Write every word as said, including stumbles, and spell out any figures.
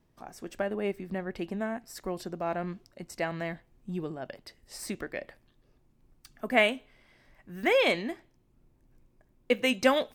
class, which by the way, if you've never taken that, scroll to the bottom. It's down there. You will love it. Super good. Okay. Then if they don't